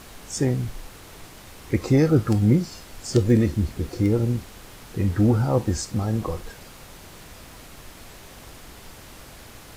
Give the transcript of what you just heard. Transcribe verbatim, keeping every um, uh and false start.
zehn. Bekehre du mich, so will ich mich bekehren, denn du, Herr, bist mein Gott.